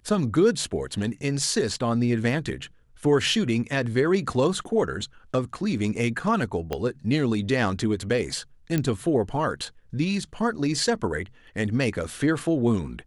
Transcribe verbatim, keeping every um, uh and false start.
Some good sportsmen insist on the advantage for shooting at very close quarters of cleaving a conical bullet nearly down to its base into four parts. These partly separate and make a fearful wound.